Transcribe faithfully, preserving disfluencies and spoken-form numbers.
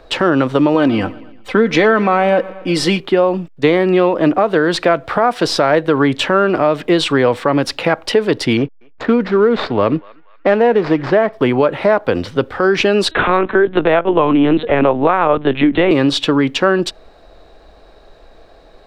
turn of the millennium. Through Jeremiah, Ezekiel, Daniel, and others, God prophesied the return of Israel from its captivity to Jerusalem, and that is exactly what happened. The Persians conquered the Babylonians and allowed the Judeans to return to